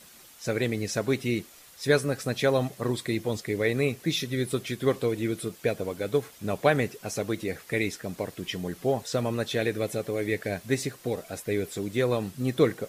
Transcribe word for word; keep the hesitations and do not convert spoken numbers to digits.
Со времени событий, связанных с началом русско-японской войны тысяча девятьсот четвёртого — девятьсот пятого годов, но память о событиях в корейском порту Чемульпо в самом начале двадцатого века до сих пор остается уделом не только